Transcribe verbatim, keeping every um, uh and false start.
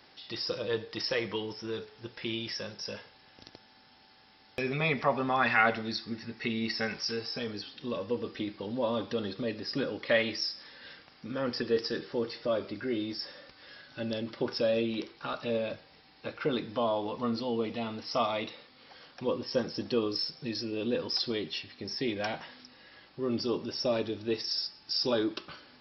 dis uh, disables the, the P E sensor. So the main problem I had was with the P E sensor, same as a lot of other people, and what I've done is made this little case, mounted it at forty-five degrees, and then put a, a acrylic bar that runs all the way down the side. And what the sensor does, these are the little switch, if you can see that, runs up the side of this slope